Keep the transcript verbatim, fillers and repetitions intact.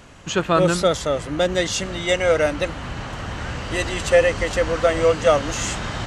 Efendim. Dostlar sağ olsun. Ben de şimdi yeni öğrendim. Yedi çeyrek geçe buradan yolcu almış.